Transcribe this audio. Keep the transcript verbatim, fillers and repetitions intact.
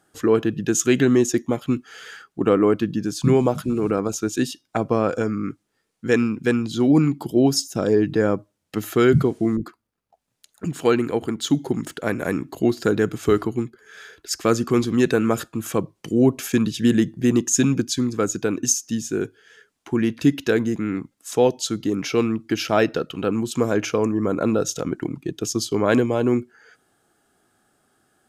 Leute, die das regelmäßig machen oder Leute, die das nur machen oder was weiß ich. Aber ähm, wenn, wenn so ein Großteil der Bevölkerung und vor allen Dingen auch in Zukunft ein, ein Großteil der Bevölkerung das quasi konsumiert, dann macht ein Verbot, finde ich, wenig, wenig Sinn, beziehungsweise dann ist diese Politik dagegen vorzugehen schon gescheitert und dann muss man halt schauen, wie man anders damit umgeht. Das ist so meine Meinung.